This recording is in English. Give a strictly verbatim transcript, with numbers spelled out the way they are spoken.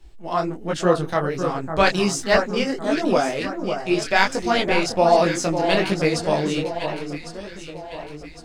on which road to recovery he's on. But he's either, either way, he's back to playing baseball in some Dominican baseball league.